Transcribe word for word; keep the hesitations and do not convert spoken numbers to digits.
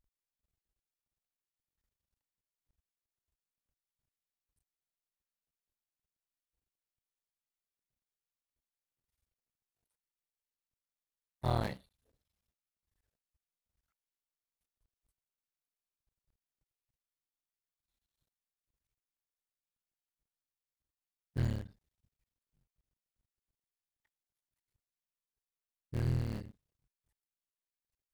はい。うん。うん。